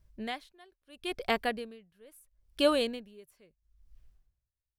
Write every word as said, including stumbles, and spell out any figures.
National cricket অ্যাকাডেমির dress কেউ এনে দিয়েছে।